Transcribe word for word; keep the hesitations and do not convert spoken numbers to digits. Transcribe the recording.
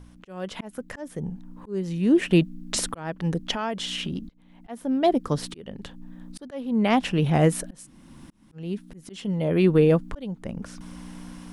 George has a cousin who is usually described in the charge sheet as a medical student, so that he naturally has a physicianary way of putting things.